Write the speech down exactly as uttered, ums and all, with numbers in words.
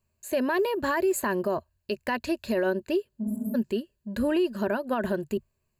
ସେମାନେ ଭାରି ସାଙ୍ଗ, ଏକାଠି ଖେଳନ୍ତି, ଧୂଳି ଘର ଗଢ଼ନ୍ତି।